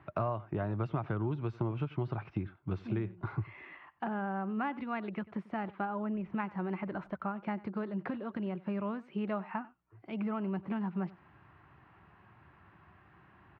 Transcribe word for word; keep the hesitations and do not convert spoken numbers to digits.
اه يعني بسمع فيروز بس ما بشوفش مسرح كتير. بس ليه؟ آه ما أدري وين لقطت السالفة أو إني سمعتها من أحد الأصدقاء، كانت تقول إن كل أغنية الفيروز هي لوحة يقدرون يمثلونها في مسرح.